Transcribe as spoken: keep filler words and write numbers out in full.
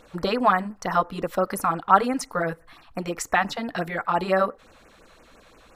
Day one to help you to focus on audience growth and the expansion of your audio